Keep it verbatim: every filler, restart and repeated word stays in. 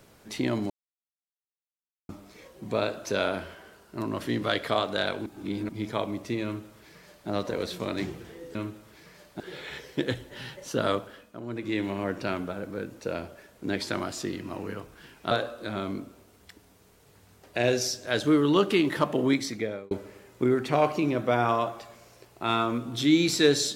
Tim, but uh, I don't know if anybody caught that. He, he called me Tim. I thought that was funny. So I wanted to give him a hard time about it, but uh, next time I see him, I will. Uh, um, as as we were looking a couple weeks ago, we were talking about um, Jesus